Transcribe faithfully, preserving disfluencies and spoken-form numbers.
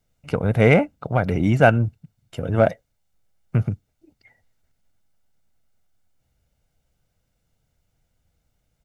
kiểu như thế cũng phải để ý dần, kiểu như vậy.